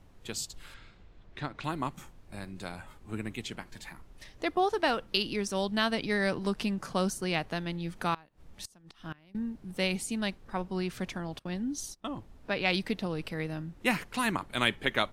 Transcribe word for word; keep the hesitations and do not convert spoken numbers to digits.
Just climb up, and uh, we're going to get you back to town. They're both about eight years old. Now that you're looking closely at them and you've got some time, they seem like probably fraternal twins. Oh. But yeah, you could totally carry them. Yeah, climb up. And I pick up